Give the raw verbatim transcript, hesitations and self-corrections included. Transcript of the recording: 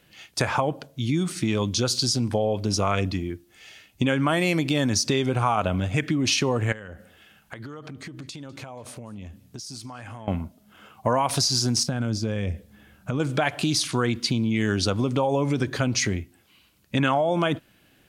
to help you feel just as involved as I do. You know, my name again is David Hott. I'm a hippie with short hair. I grew up in Cupertino, California. This is my home. Our office is in San Jose. I lived back east for eighteen years. I've lived all over the country. In all my